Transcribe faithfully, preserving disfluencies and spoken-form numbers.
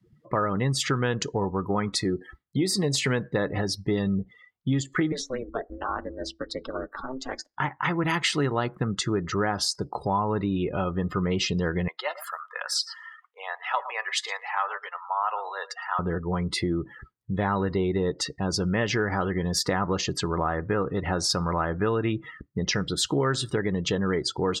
our own instrument, or we're going to use an instrument that has been used previously, but not in this particular context, I, I would actually like them to address the quality of information they're going to get from this and help me understand how they're going to model it, how they're going to validate it as a measure, how they're going to establish it's a reliability, it has some reliability in terms of scores, if they're going to generate scores